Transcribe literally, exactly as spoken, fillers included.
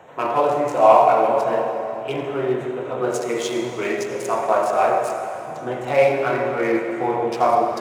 My policies are, I want to improve the publicity of student routes at stoplight sites, to maintain and improve affordable travel